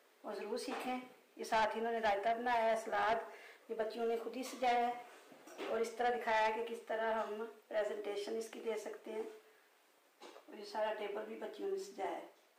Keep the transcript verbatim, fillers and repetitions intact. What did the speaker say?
और ज़रूर सीखें। ये साथ ही इन्होंने रायता बनाया है, सलाद ये बच्चियों ने खुद ही सजाया है और इस तरह दिखाया है कि किस तरह हम प्रेजेंटेशन इसकी दे सकते हैं। और ये सारा टेबल भी बच्चियों ने सजाया है।